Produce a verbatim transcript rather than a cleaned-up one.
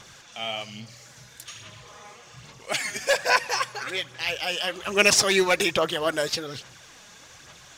Um, Wait, I, I, I'm I'm gonna show you what he's talking about natural.